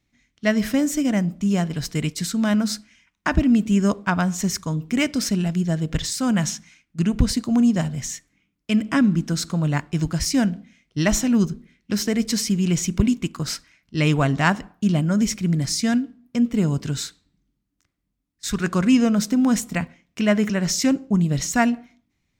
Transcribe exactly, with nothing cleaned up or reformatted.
La defensa y garantía de los derechos humanos ha permitido avances concretos en la vida de personas, grupos y comunidades, en ámbitos como la educación, la salud, los derechos civiles y políticos, la igualdad y la no discriminación, entre otros. Su recorrido nos demuestra que la Declaración Universal